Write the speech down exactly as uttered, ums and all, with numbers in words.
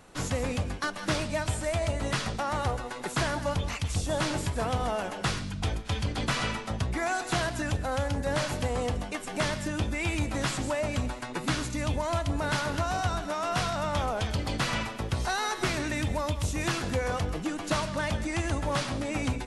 Say, I think I've said it all. It's time for action to start. Girl, try to understand. It's got to be this way if you still want my heart. I really want you, girl. You talk like you want me.